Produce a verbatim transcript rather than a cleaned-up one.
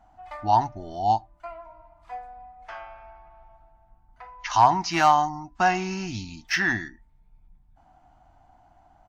王勃。长江悲已滞，